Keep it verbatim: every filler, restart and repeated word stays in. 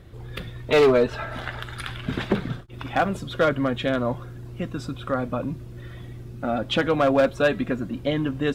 Anyways, if you haven't subscribed to my channel, hit the subscribe button. Uh, check out my website, because at the end of this